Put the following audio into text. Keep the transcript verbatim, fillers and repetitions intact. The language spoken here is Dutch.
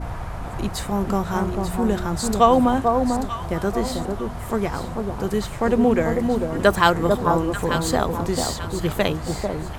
iets van kan gaan iets voelen, gaan stromen. Ja, dat is voor jou. Dat is voor de moeder. Dat houden we gewoon voor onszelf. Het is privé.